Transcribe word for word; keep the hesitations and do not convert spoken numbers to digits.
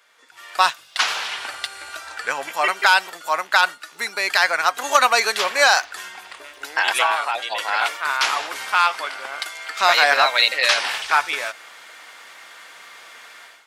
ไปเดี๋ยวผมขอทำการผมขอทำการวิ่งไปไกลก่อนนะครับทุกคนทำอะไรกันอยู่ครับเนี่ยหาข้าวหาของหาอาวุธฆ่าคนนะฆ่าใครครับไปในเธอฆ่าพี่อะ